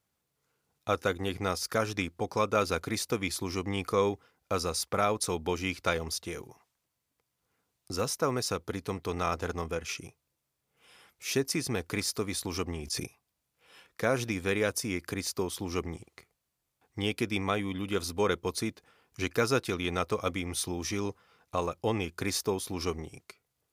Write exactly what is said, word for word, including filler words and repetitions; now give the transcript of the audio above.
A tak nech nás každý pokladá za Kristových služobníkov a za správcov Božích tajomstiev. Zastavme sa pri tomto nádhernom verši. Všetci sme Kristovi služobníci. Každý veriaci je Kristov služobník. Niekedy majú ľudia v zbore pocit, že kazateľ je na to, aby im slúžil, ale on je Kristov služobník.